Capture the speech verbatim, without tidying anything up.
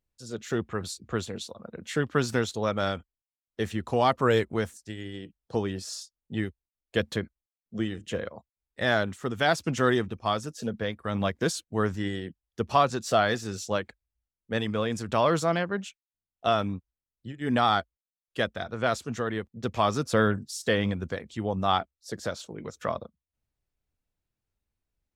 This is a true pris- prisoner's dilemma. A true prisoner's dilemma. If you cooperate with the police, you get to leave jail. And for the vast majority of deposits in a bank run like this, where the deposit size is like many millions of dollars on average, um, you do not get that. The vast majority of deposits are staying in the bank. You will not successfully withdraw them.